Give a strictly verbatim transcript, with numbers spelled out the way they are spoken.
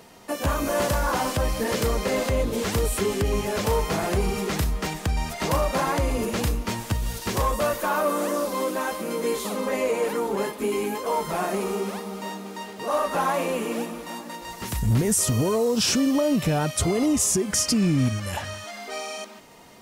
Miss World Sri Lanka twenty sixteen.